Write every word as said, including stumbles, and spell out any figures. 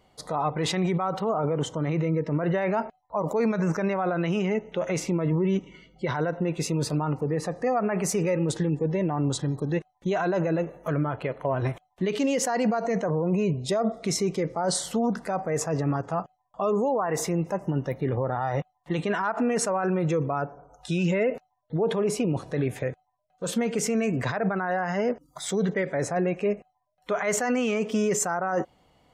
उसका ऑपरेशन की बात हो, अगर उसको नहीं देंगे तो मर जाएगा और कोई मदद करने वाला नहीं है, तो ऐसी मजबूरी की हालत में किसी मुसलमान को दे सकते हैं, वरना किसी गैर मुस्लिम को दे, नॉन मुस्लिम को दे। ये अलग अलग उलमा के अक़वाल हैं। लेकिन ये सारी बातें तब होंगी जब किसी के पास सूद का पैसा जमा था और वो वारिसीन तक मुंतकिल हो रहा है। लेकिन आपने सवाल में जो बात की है वो थोड़ी सी मुख्तलिफ है। उसमें किसी ने घर बनाया है सूद पे पैसा लेके, तो ऐसा नहीं है कि ये सारा